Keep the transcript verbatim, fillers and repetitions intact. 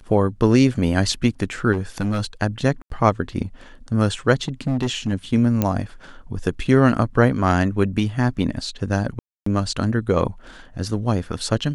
For, believe me, I speak the truth, the most abject poverty, the most wretched condition of human life, with a pure and upright mind, would be happiness to that which you must undergo as the wife of such a